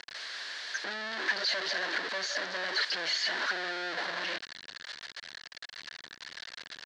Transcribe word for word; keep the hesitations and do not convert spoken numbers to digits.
Accetta la proposta della tua stessa come migliore.